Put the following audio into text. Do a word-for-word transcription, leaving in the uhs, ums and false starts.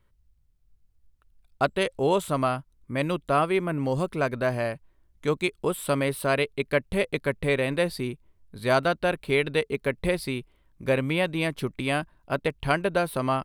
ਅਤੇ ਉਹ ਸਮਾਂ ਮੈਨੂੰ ਤਾਂ ਵੀ ਮਨਮੋਹਕ ਲੱਗਦਾ ਹੈ ਕਿਉਂਕਿ ਉਸ ਸਮੇਂ ਸਾਰੇ ਇਕੱਠੇ ਇਕੱਠੇ ਰਹਿੰਦੇ ਸੀ ਜ਼ਿਆਦਾਤਰ ਖੇਡਦੇ ਇਕੱਠੇ ਸੀ ਗਰਮੀਆਂ ਦੀਆਂ ਛੁੱਟੀਆਂ ਅਤੇ ਠੰਢ ਦਾ ਸਮਾਂ